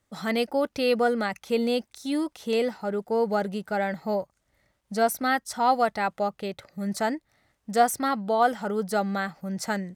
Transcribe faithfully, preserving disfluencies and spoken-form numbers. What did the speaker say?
भनेको टेबलमा खेल्ने क्यू खेलहरूको वर्गीकरण हो जसमा छवटा पकेट हुन्छन् जसमा बलहरू जम्मा हुन्छन्।